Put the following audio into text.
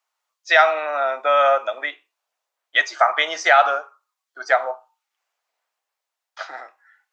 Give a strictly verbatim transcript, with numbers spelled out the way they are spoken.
这样的能力也几方便一下的，就这样咯。